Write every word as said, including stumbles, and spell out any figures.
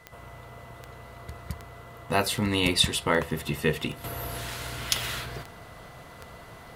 That's from the Acer Spire fifty fifty.